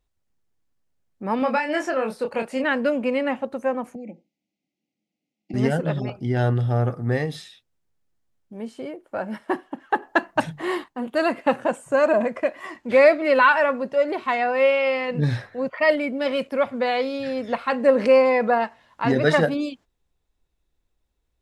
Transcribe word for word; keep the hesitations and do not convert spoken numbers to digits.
ما هم بقى الناس الارستقراطيين عندهم جنينة يحطوا فيها نافورة. يا الناس نهار الأغنياء. يا نهار ماشي. مشي ف... قلت لك هخسرك. جايب لي العقرب وتقول لي حيوان، وتخلي دماغي تروح بعيد لحد الغابة. على يا فكرة باشا، في